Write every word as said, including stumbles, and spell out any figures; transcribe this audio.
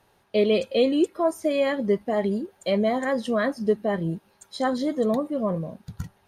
Elle est élue conseillère de Paris et maire adjointe de Paris, chargée de l'environnement.